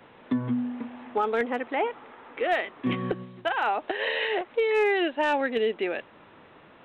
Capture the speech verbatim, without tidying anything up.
Want to learn how to play it? Good. So, here's how we're going to do it.